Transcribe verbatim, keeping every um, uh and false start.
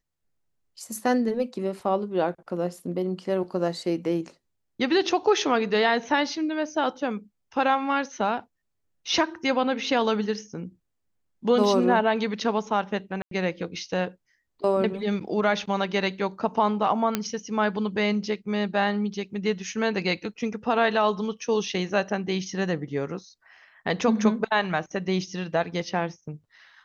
İşte sen demek ki vefalı bir arkadaşsın. Benimkiler o kadar şey değil. Ya bir de çok hoşuma gidiyor. Yani sen şimdi mesela atıyorum param varsa şak diye bana bir şey alabilirsin. Bunun için de Doğru. herhangi bir çaba sarf etmene gerek yok. İşte ne Doğru. bileyim uğraşmana gerek yok. Kafanda aman işte Simay bunu beğenecek mi, beğenmeyecek mi diye düşünmene de gerek yok. Çünkü parayla aldığımız çoğu şeyi zaten değiştirebiliyoruz. Yani Hı çok hı. çok beğenmezse değiştirir der geçersin.